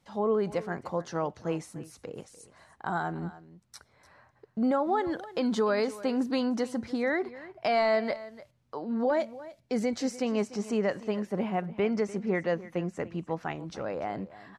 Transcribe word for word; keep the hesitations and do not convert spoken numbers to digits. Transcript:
totally different cultural place and space. Um, no one enjoys things being disappeared, and what is interesting is to see that things that have been disappeared are the things that people find joy in.